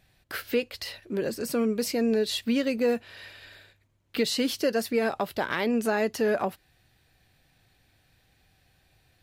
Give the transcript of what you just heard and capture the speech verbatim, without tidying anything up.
quickt. Das ist so ein bisschen eine schwierige Geschichte, dass wir auf der einen Seite auf